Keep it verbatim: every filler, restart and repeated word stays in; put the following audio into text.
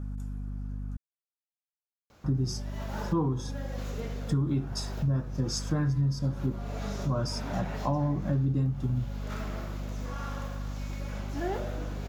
To disclose to it that the strangeness of it was at all evident to me.